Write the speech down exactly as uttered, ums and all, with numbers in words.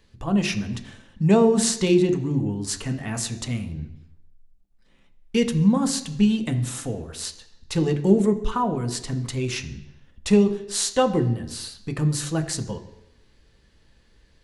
Punishment no stated rules can ascertain. It must be enforced till it overpowers temptation, till stubbornness becomes flexible,